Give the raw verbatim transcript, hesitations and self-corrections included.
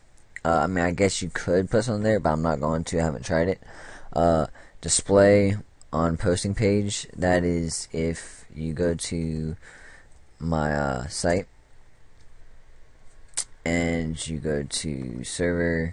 Uh, I mean, I guess you could put something there, but I'm not going to. I haven't tried it. Uh, display on posting page. That is if you go to my uh, site and you go to server